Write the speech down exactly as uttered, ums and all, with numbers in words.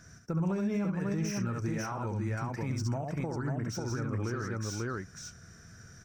The Millennium edition of the album contains multiple remixes in the lyrics.